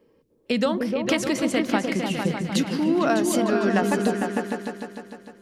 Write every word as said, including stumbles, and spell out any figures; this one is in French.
Et donc, qu'est-ce que c'est cette fac que tu fais? Du coup, euh, c'est de la fac de